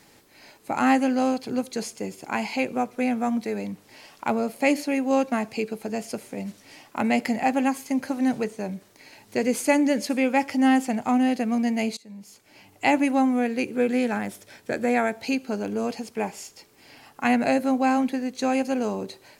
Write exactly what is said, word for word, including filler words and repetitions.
For I, the Lord, love justice. I hate robbery and wrongdoing. I will faithfully reward my people for their suffering and make an everlasting covenant with them. Their descendants will be recognized and honored among the nations. Everyone will realize that they are a people the Lord has blessed. I am overwhelmed with the joy of the Lord.